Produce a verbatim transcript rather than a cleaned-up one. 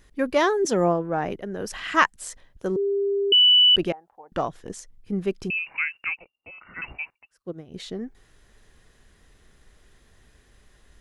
Your gowns are all right, and those hats, the began poor Dolphus, convicting exclamation.